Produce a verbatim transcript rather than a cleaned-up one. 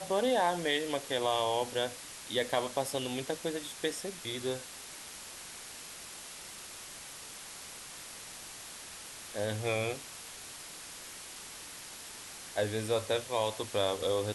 florear mesmo aquela obra e acaba passando muita coisa despercebida. Aham. Às vezes eu até volto pra. Eu